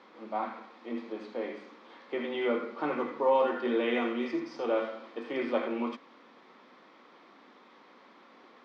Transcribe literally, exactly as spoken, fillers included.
and back into this space, giving you a kind of a broader delay on music so that it feels like a much